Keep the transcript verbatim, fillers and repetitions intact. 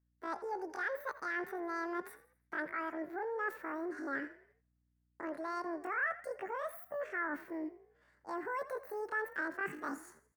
da ihr die ganze Ernte nehmet, dank eurem wundervollen Herr. Und lägen dort die größten Haufen. Ihr holtet sie ganz einfach weg.